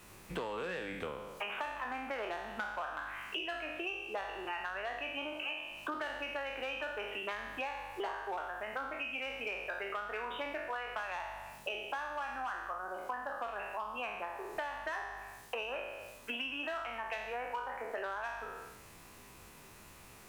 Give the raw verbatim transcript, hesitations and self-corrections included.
de débito. Exactamente de la misma forma. Y lo que sí, la, la novedad que tiene es que tu tarjeta de crédito te financia las cuotas. Entonces, ¿qué quiere decir esto? Que el contribuyente puede pagar el pago anual con los descuentos correspondientes a sus tasas eh, dividido en la cantidad de cuotas que se lo haga su